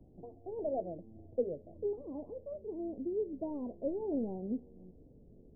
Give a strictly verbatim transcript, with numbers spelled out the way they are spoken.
And delivered to you. No, unfortunately, these bad aliens